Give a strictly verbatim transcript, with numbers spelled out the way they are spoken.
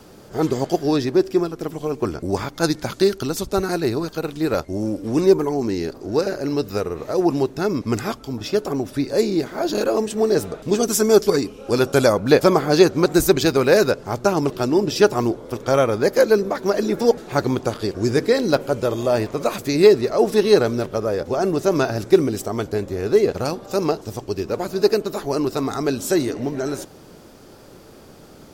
عنده حقوق وواجبات كما الاطراف الاخرى كلها، وحق هذه التحقيق لا سلطان عليه، هو يقرر اللي راه، والنيابه العموميه والمتضرر او المتهم من حقهم باش يطعنوا في اي حاجه يراهم مش مناسبه، مش ما تسميها تلعيب ولا التلاعب، لا، ثم حاجات ما تناسبش هذا ولا هذا، عطاهم القانون باش يطعنوا في القرار هذاك للمحكمه اللي فوق حاكم التحقيق. واذا كان لا قدر الله يتضح في هذه او في غيرها من القضايا وانه ثم الكلمه اللي استعملتها انت هذه راهو ثم تفقدات، اذا كان تضح وانه ثم عمل سيء ومبني على